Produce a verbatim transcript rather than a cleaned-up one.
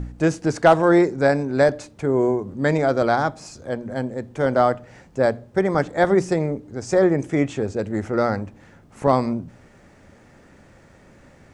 This discovery then led to many other labs, and, and it turned out that pretty much everything, the salient features that we've learned from